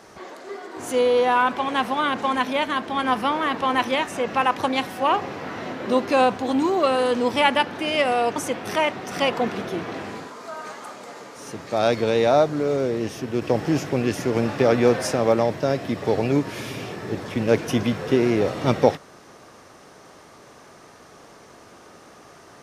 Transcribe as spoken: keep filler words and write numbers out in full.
C'est un pas en avant, un pas en arrière, un pas en avant, un pas en arrière. C'est pas la première fois. Donc euh, pour nous, euh, nous réadapter, euh, c'est très très compliqué. C'est pas agréable et c'est d'autant plus qu'on est sur une période Saint-Valentin qui pour nous est une activité importante.